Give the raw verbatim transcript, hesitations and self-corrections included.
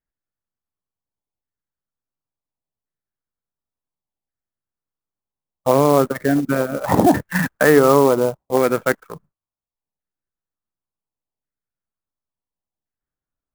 آه، ده كان ده أيوه هو ده، هو ده فاكره.